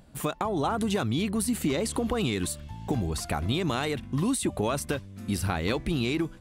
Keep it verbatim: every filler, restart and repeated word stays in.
ao lado de amigos e fiéis companheiros, como Oscar Niemeyer, Lúcio Costa, Israel Pinheiro